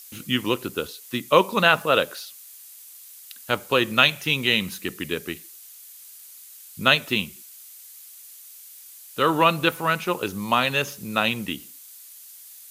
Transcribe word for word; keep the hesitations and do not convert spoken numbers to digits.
you've looked at this. The Oakland Athletics have played nineteen games, Skippy Dippy. nineteen. Their run differential is minus ninety.